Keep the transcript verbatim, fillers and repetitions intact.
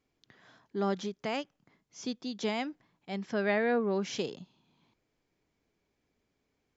Logitech Citigem and Ferrero Rocher